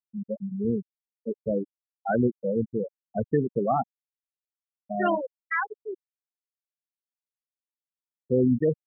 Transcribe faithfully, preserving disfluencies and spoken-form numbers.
It's like, I look forward to it. I say this a lot. Um, so, how do you... So you just